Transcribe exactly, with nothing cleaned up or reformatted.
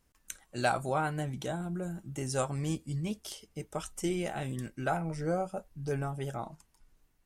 La voie navigable, désormais unique, est portée à une largeur de d'environ.